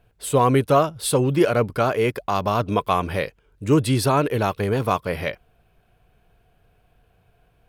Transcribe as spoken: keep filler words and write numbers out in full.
صامطہ سعودی عرب کا ایک آباد مقام ہے جو جیزان علاقے میں واقع ہے۔